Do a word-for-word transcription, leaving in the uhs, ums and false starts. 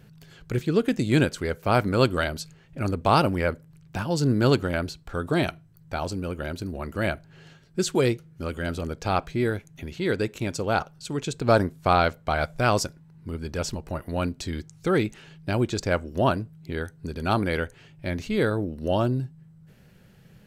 But if you look at the units, we have five milligrams, and on the bottom we have one thousand milligrams per gram, one thousand milligrams in one gram. This way, milligrams on the top here and here, they cancel out. So we're just dividing five by one thousand. Move the decimal point one, two, three. Now we just have one here in the denominator, and here one